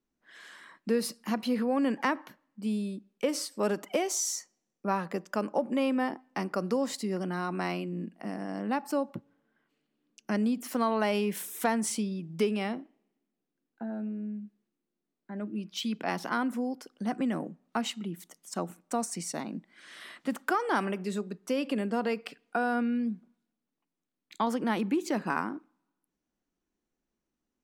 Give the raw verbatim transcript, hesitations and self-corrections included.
Dus heb je gewoon een app die is wat het is, waar ik het kan opnemen en kan doorsturen naar mijn uh, laptop. En niet van allerlei fancy dingen. Um, en ook niet cheap ass aanvoelt. Let me know, alsjeblieft. Het zou fantastisch zijn. Dit kan namelijk dus ook betekenen dat ik, um, als ik naar Ibiza ga,